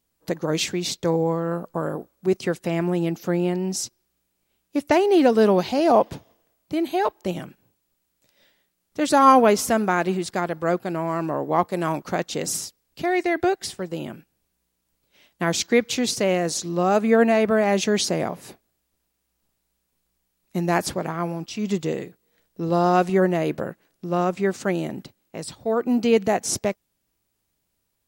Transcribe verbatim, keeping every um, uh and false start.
the grocery store or with your family and friends. If they need a little help, then help them. There's always somebody who's got a broken arm or walking on crutches. Carry their books for them. Now, our scripture says, love your neighbor as yourself. And that's what I want you to do. Love your neighbor. Love your friend. As Horton did that spectacular